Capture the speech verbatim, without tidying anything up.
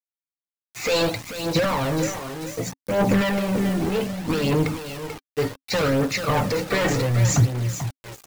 Saint John's is popularly nicknamed the Church of the Presidents.